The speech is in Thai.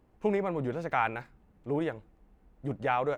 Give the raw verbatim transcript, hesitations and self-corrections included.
พรุ่งนี้มันหมดหยุดราชการนะรู้หรือยังหยุดยาวด้วย